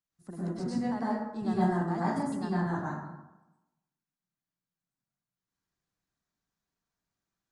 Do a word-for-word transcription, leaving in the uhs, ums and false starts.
frente occidental y ganar batallas y ganar rango.